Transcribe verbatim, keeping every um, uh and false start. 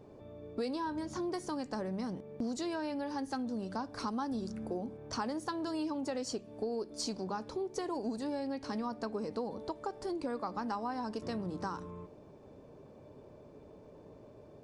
왜냐하면 상대성에 따르면 우주여행을 한 쌍둥이가 가만히 있고 다른 쌍둥이 형제를 싣고 지구가 통째로 우주여행을 다녀왔다고 해도 똑같은 결과가 나와야 하기 때문이다.